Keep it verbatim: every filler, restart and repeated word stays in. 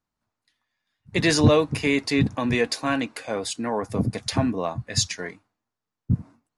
It is located on the Atlantic coast north of Katumbala Estuary.